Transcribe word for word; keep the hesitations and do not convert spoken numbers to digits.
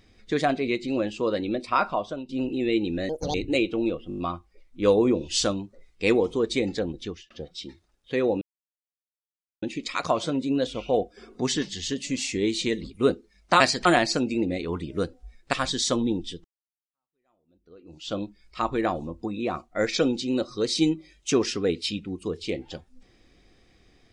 就像这节经文说的，你们查考圣经，因为你们内中有什么吗？有永生，给我做见证的就是这经。所以我们我们去查考圣经的时候，不是只是去学一些理论，但是当然圣经里面有理论，但它是生命之道，让我们得永生，它会让我们不一样。而圣经的核心就是为基督做见证。